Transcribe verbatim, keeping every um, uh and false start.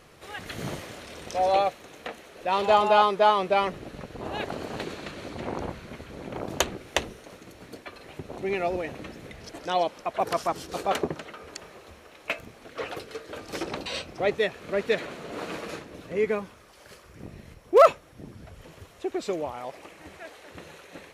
Fall off. Down, down, down, down, down. Bring it all the way in. Now up, up, up, up, up, up, up. Right there, right there. There you go. Woo! Took us a while.